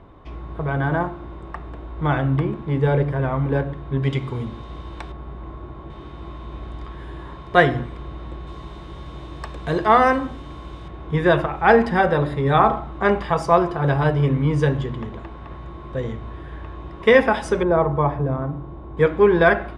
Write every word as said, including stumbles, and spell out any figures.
طبعا أنا ما عندي، لذلك على عملة البيتكوين. طيب الآن إذا فعلت هذا الخيار أنت حصلت على هذه الميزة الجديدة. طيب كيف أحسب الأرباح الآن؟ يقول لك